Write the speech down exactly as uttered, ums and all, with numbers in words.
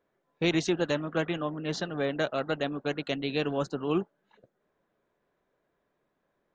He received the Democratic nomination when the other Democratic candidate was ruled.